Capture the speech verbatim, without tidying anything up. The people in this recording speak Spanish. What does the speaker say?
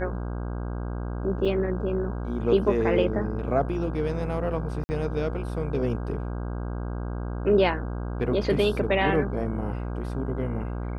Entiendo, entiendo. Y los tipo de caleta. rápido que venden ahora las posiciones de Apple son de veinte. Ya. Pero y eso estoy tenéis que esperar. seguro que hay más. Estoy seguro que hay más.